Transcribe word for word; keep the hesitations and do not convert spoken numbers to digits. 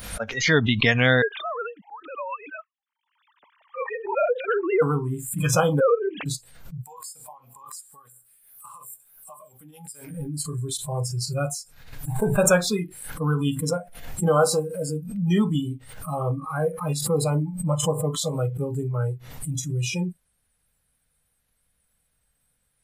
Like, if you're a beginner... A relief, because I know there's books upon books worth of, of openings and, and sort of responses. So that's that's actually a relief, because I, you know, as a as a newbie, um, I, I suppose I'm much more focused on like building my intuition.